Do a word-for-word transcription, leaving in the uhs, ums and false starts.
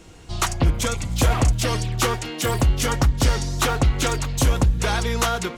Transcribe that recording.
Чё, чё, чё, чё, чё, чё, чё, чё, чё, чё, чё, Давила до